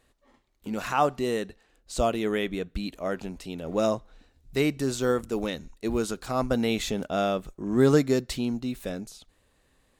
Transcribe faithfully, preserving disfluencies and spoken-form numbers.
You know, how did Saudi Arabia beat Argentina? Well, they deserved the win. It was a combination of really good team defense,